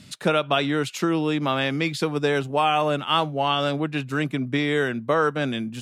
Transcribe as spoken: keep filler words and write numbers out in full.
It's cut up by yours truly. My man Meeks over there is wilding. I'm wilding. We're just drinking beer and bourbon and just